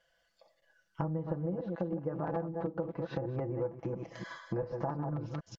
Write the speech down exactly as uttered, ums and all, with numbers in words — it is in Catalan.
A més a més que li llevaren tot el que s'havia divertit gastant en els